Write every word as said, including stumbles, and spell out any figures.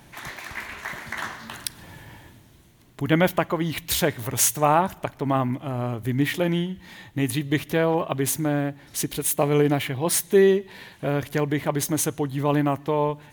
Půjdeme v takových třech vrstvách, tak to mám uh, vymyšlený. Nejdřív bych chtěl, aby jsme si představili naše hosty. Uh, chtěl bych, aby jsme se podívali na to,